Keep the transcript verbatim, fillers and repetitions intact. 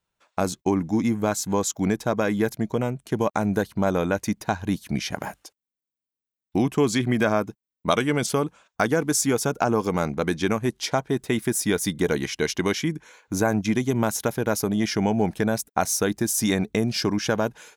از الگویی وسواسگونه تبعیت می‌کنند که با اندک ملالتی تحریک می‌شود. او توضیح می‌دهد برای مثال اگر به سیاست علاقه‌مند و به جناح چپ طیف سیاسی گرایش داشته باشید، زنجیره مصرف رسانه‌ای شما ممکن است از سایت سی ان ان شروع شود